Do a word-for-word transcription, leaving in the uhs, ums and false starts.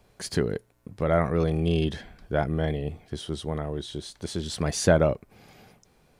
to it, but I don't really need that many. This was when I was just, this is just my setup.